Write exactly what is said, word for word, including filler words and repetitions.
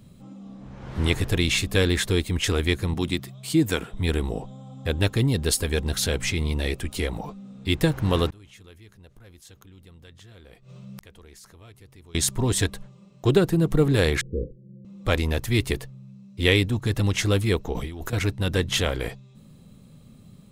Некоторые считали, что этим человеком будет Хидр, мир ему, однако нет достоверных сообщений на эту тему. Итак, молодой человек направится к людям Даджаля, которые схватят его и спросят: «Куда ты направляешься?» Парень ответит: «Я иду к этому человеку», и укажет на Даджаля.